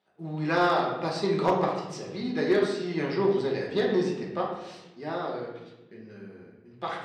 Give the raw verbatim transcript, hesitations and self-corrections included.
où il a passé une grande partie de sa vie. D'ailleurs, si un jour vous allez à Vienne, n'hésitez pas, il y a une, une partie